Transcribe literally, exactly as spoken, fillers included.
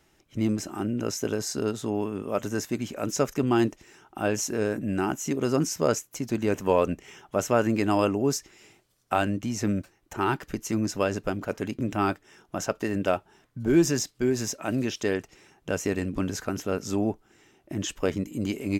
Ich nehme es an, dass er das äh, so, hat er das wirklich ernsthaft gemeint, als äh, Nazi oder sonst was tituliert worden. Was war denn genauer los an diesem Tag, beziehungsweise beim Katholikentag? Was habt ihr denn da Böses, Böses angestellt, dass ihr den Bundeskanzler so entsprechend in die Enge